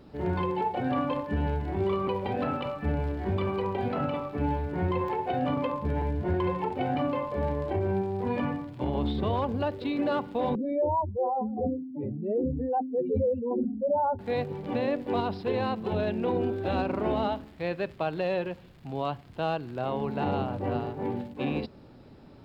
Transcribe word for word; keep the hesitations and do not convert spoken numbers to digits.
Vos sos la china fogueada, en el placer y el ultraje, te he paseado en un carruaje de Palermo hasta La Olada. Y